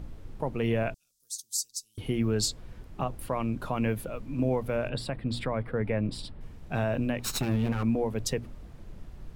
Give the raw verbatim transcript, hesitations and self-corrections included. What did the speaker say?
probably at Bristol City, he was up front, kind of more of a, a second striker against, uh, next to, you know, more of a tip